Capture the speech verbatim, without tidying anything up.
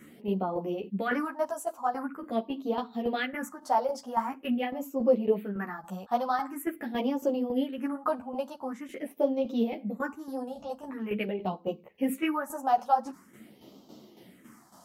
नहीं पाओगे। बॉलीवुड ने तो सिर्फ हॉलीवुड को कॉपी किया, हनुमान ने उसको चैलेंज किया है इंडिया में सुपर हीरो फिल्म बना के। हनुमान की सिर्फ कहानियां सुनी होगी, लेकिन उनको ढूंढने की कोशिश इस फिल्म ने की है। बहुत ही यूनिक लेकिन relatable topic, history versus mythology